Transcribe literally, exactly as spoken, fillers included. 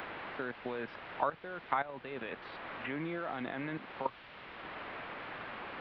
was Arthur Kyle Davis, Junior on eminence for